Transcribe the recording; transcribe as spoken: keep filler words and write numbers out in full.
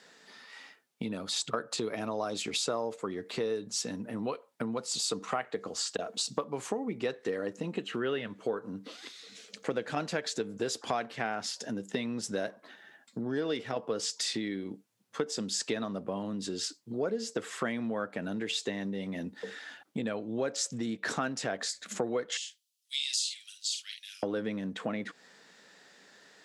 you know, start to analyze yourself or your kids, and, and what and what's some practical steps. But before we get there, I think it's really important for the context of this podcast and the things that really help us to put some skin on the bones is what is the framework and understanding, and, you know, what's the context for which we as humans right now living in twenty twenty